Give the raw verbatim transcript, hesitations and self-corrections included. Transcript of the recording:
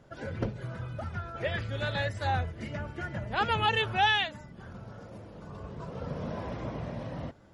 Come on, reverse.